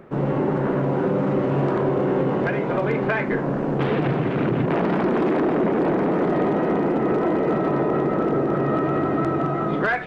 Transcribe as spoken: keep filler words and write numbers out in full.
Heading to the lead tanker. Scratch